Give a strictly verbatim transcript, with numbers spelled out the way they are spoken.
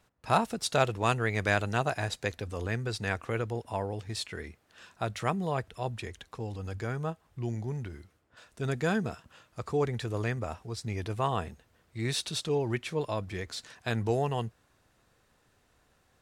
Parfitt started wondering about another aspect of the Lemba's now credible oral history, a drum-like object called the Ngoma Lungundu. The Ngoma, according to the Lemba, was near divine, used to store ritual objects and borne on